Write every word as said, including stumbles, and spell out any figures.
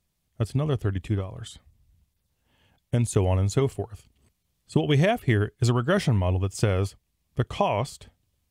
That's another thirty-two dollars. And so on and so forth. So what we have here is a regression model that says the cost